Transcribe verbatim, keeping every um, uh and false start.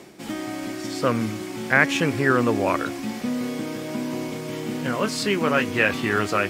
some action here in the water. Now let's see what I get here as I